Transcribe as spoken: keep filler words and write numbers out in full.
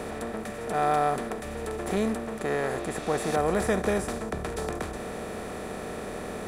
uh, teen, que aquí se puede decir adolescentes,